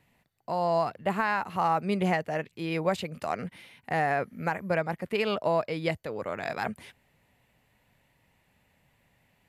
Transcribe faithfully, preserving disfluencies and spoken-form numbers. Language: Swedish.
Och det här har myndigheter i Washington eh, börjat märka till och är jätteoroade över.